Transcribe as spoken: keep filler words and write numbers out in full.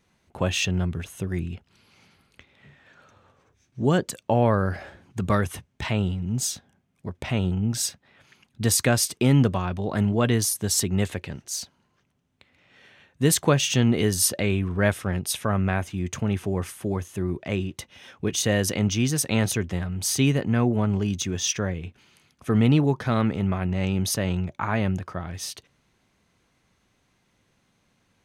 Question number three. What are the birth pains or pangs discussed in the Bible, and what is the significance? This question is a reference from Matthew twenty-four, four through eight, which says, "And Jesus answered them, See that no one leads you astray. For many will come in my name, saying, I am the Christ,